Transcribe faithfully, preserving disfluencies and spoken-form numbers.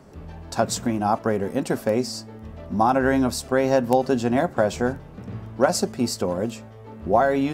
touchscreen operator interface, monitoring of spray head voltage and air pressure, recipe storage, wire